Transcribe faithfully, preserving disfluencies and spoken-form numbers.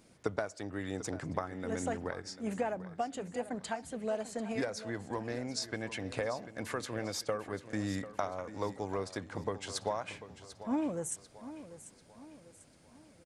the best ingredients and combine them in new ways. You've got a bunch of different types of lettuce in here? Yes, we have romaine, spinach, and kale. And first we're going to start with the uh, local roasted kabocha squash. Oh, this